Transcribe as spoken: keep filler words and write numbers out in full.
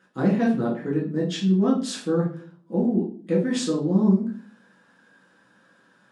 I have not heard it mentioned once for, oh, ever so long.